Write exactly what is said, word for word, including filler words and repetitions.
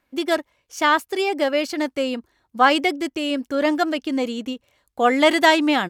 വൈദികർ ശാസ്ത്രീയ ഗവേഷണത്തെയും വൈദഗ്ധ്യത്തെയും തുരങ്കം വയ്ക്കുന്ന രീതി കൊള്ളരുതായ്മയാണ്.